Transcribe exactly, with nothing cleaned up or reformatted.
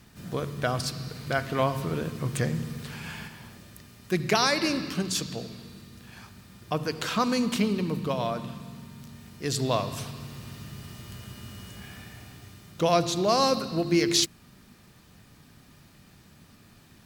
What, bounce, back it off of it? Okay. The guiding principle of the coming kingdom of God is love. God's love will be expressed